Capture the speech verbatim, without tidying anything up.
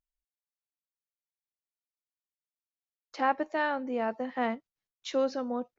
Tabitha, on the other hand, chose a more